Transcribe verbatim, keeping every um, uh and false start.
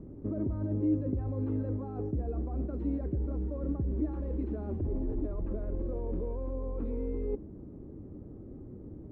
Per mano disegniamo mille passi, è la fantasia che trasforma in pianeti sassi. E ho perso voi.